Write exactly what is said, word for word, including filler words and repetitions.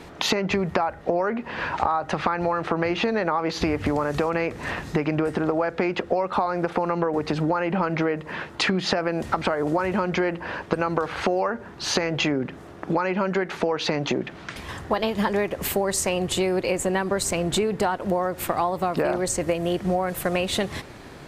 st jude dot org uh, to find more information. And obviously, if you want to donate, they can do it through the webpage or calling the phone number, which is one eight hundred two seven. I'm sorry, one eight hundred the number four Saint Jude. one eight hundred four Saint Jude. one eight hundred four Saint Jude is the number, st jude dot org, for all of our yeah. viewers if they need more information.